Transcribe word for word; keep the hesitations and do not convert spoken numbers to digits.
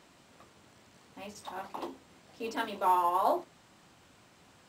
Nice talking. Can you tell me ball?